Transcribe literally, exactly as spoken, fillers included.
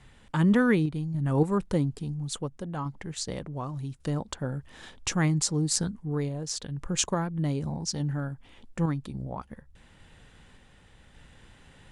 Undereating and overthinking was what the doctor said while he felt her translucent wrist and prescribed nails in her drinking water.